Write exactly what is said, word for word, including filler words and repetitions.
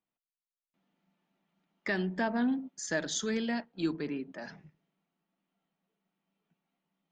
Cantaban zarzuela y opereta.